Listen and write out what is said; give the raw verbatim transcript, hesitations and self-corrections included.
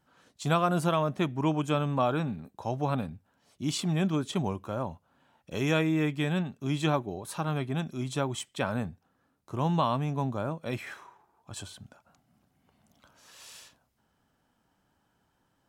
지나가는 사람한테 물어보자는 말은 거부하는 이 심리는 도대체 뭘까요? 에이아이에게는 의지하고 사람에게는 의지하고 싶지 않은 그런 마음인 건가요? 에휴 하셨습니다.